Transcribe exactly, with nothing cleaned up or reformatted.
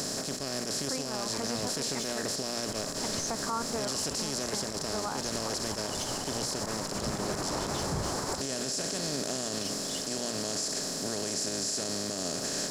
occupying the fuselage and how efficient they are to fly, but you know, the fatigues every single time. It didn't always make that people still bring up the bundle there. So. Yeah, the second um, Elon Musk releases some uh,